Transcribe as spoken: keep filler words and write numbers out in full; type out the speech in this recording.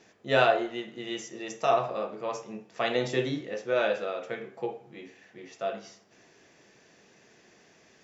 ya it it it is it is tough uh because in financially as well as uh trying to cope with with studies